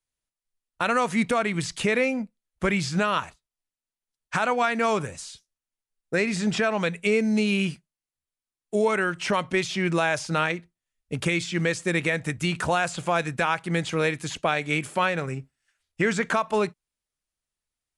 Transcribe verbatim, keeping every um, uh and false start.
I don't know if you thought he was kidding, but he's not. How do I know this? Ladies and gentlemen, in the order Trump issued last night, in case you missed it again, to declassify the documents related to Spygate, finally, here's a couple of